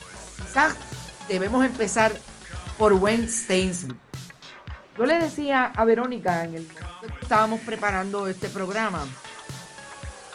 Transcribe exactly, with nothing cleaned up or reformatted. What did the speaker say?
Quizás debemos empezar por Gwen Stensby. Yo le decía a Verónica en el momento que estábamos preparando este programa